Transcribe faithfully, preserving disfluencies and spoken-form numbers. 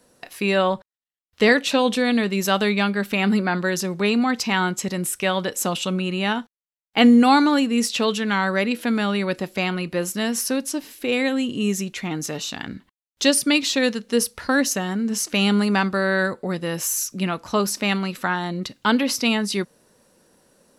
feel their children or these other younger family members are way more talented and skilled at social media. And normally these children are already familiar with the family business, so it's a fairly easy transition. Just make sure that this person, this family member or this, you know, close family friend understands your